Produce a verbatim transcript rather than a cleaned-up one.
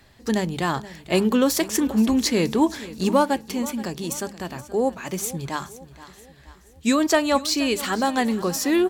뿐 아니라 앵글로색슨 공동체에도 이와 같은 생각이 있었다라고 말했습니다. 유언장애 없이 사망하는 것을